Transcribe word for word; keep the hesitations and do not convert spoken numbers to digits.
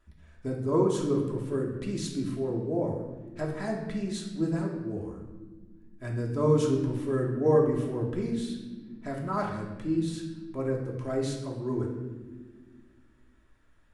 that those who have preferred peace before war have had peace without war, and that those who preferred war before peace have not had peace, but at the price of ruin.